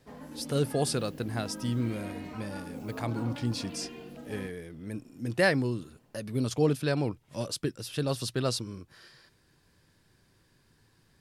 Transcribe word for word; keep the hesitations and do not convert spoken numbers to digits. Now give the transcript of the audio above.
Stadig fortsætter den her stime med, med, med kampe uden clean sheets. Øh, men, men derimod er vi begyndt at score lidt flere mål, og spil, specielt også for spillere, som